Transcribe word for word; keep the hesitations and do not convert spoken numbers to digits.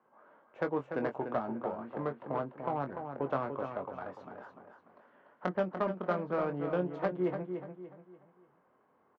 최고 수준의 국가 안보와 힘을 통한 평화를 보장할 것이라고 말했습니다. 한편 트럼프 당선인은 차기